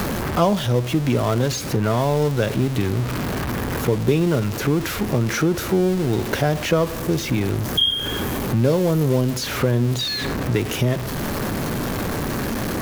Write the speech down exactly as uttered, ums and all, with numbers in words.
I'll help you be honest in all that you do, for being untruthful, untruthful will catch up with you. No one wants friends they can't